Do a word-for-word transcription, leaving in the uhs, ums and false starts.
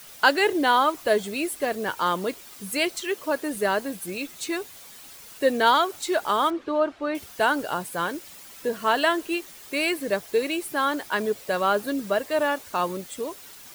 اگر ناو تجویز کرنہٕ آمٕتۍ زیچھرٕ کھۄتہٕ زیادٕ زیٖٹھ چھِ، تہٕ ناو چھِ عام طور پٲٹھۍ تنگ آسان، تہٕ حالانٛکہِ تیز رفتٲری سان امیُک توازن برقرار تھاوُن چھُ۔